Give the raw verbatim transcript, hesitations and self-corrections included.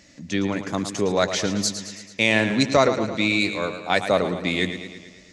do when it comes to elections. And we thought it would be, or I thought it would be, a